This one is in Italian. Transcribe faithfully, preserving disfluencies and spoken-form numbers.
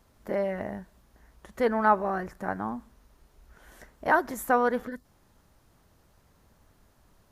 tutte, tutte in una volta, no? E oggi stavo riflettendo.